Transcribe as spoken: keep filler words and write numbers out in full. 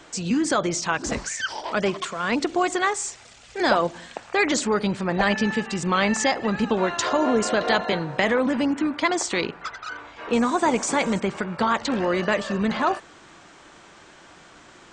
use all these toxics? Are they trying to poison us? No, they're just working from a nineteen fifties mindset when people were totally swept up in better living through chemistry. In all that excitement, they forgot to worry about human health.